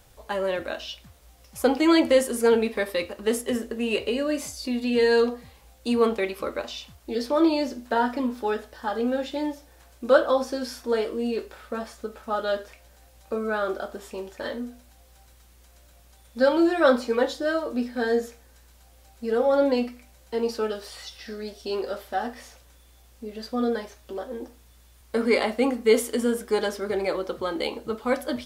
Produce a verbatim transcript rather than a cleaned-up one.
eyeliner brush. Something like this is going to be perfect. This is the A O A Studio E one thirty-four brush. You just want to use back and forth patting motions, but also slightly press the product around at the same time. Don't move it around too much though, because you don't want to make any sort of streaking effects. You just want a nice blend. Okay, I think this is as good as we're gonna get with the blending. The parts up